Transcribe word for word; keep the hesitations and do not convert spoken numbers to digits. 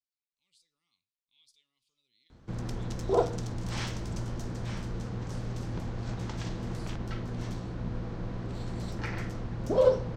I want to stick around. I want to stay around for another year.